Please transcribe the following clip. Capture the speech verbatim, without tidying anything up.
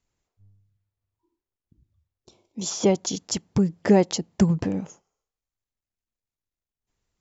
висячие типы gacha туберов